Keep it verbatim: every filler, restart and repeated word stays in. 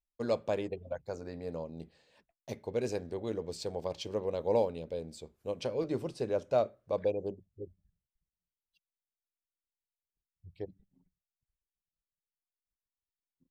Quello a Parete che era a casa dei miei nonni. Ecco, per esempio, quello possiamo farci proprio una colonia, penso. No, cioè, oddio, forse in realtà va bene per... perché-